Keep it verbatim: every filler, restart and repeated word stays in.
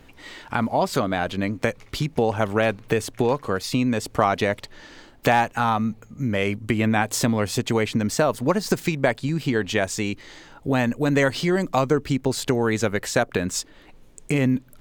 I'm also imagining that people have read this book or seen this project that um, may be in that similar situation themselves. What is the feedback you hear, Jesse, when when they're hearing other people's stories of acceptance in